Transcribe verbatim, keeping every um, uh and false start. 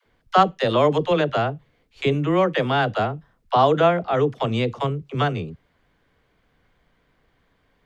তাত তেলৰ বটল এটা, সেন্দুৰৰ টেমা এটা, পাউডাৰ আৰু ফণী এখন ইমানেই।